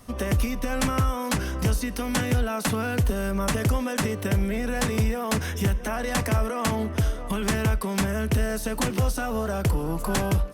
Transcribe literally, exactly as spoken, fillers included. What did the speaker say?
Te quité el mahón, Diosito me dio la suerte, más te convertiste en mi religión. Y estaría cabrón volver a comerte ese cuerpo sabor a coco.